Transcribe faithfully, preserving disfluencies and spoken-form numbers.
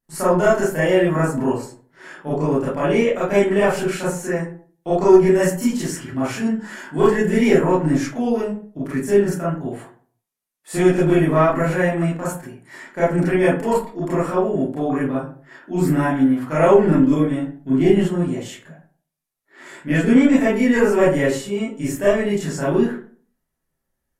Солдаты стояли в разброс. Около тополей, окаймлявших шоссе, около гимнастических машин, возле дверей ротной школы, у прицельных станков. Все это были воображаемые посты, как, например, пост у порохового погреба, у знамени, в караульном доме, у денежного ящика. Между ними ходили разводящие и ставили часовых